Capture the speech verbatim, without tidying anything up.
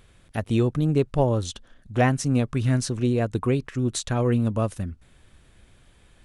At the opening they paused, glancing apprehensively at the great roots towering above them.